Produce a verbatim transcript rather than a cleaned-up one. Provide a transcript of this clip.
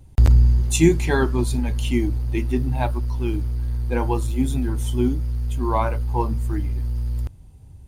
Two caribous in a queue, they didn't have a clue that I was using their flute to write a poem for you.